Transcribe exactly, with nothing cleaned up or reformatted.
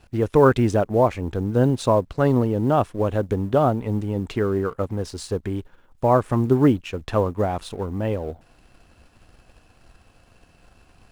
The authorities at Washington then saw plainly enough what had been done in the interior of Mississippi, far from the reach of telegraphs or mail.